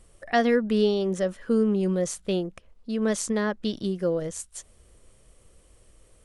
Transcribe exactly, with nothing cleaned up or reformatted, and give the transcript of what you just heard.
For other beings of whom you must think, you must not be egoists.